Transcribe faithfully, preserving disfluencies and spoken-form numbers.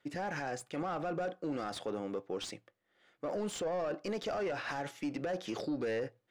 تر هست که ما اول باید اونو از خودمون بپرسیم و اون سوال اینه که آیا هر فیدبکی خوبه